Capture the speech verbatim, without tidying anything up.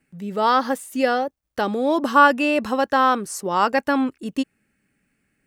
विवाहस्य तमोभागे भवतां स्वागतम् इति।